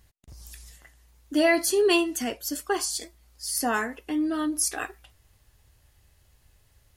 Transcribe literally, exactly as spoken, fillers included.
There are two main types of question: starred and non-starred.